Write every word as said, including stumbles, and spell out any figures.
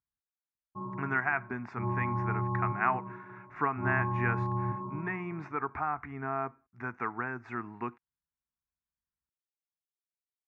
And there have been some things that have come out from that, just names that are popping up that the Reds are looking